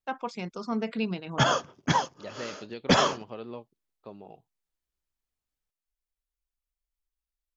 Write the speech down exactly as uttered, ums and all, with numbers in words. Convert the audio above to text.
por ciento son de crímenes, ¿o no? Ya sé, pues yo creo que a lo mejor es lo como